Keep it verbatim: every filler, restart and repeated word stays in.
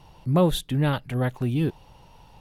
most do not directly use.